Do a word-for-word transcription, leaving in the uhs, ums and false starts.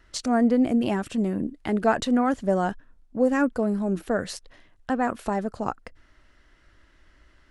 reached London in the afternoon and got to North Villa, without going home first, about five o'clock.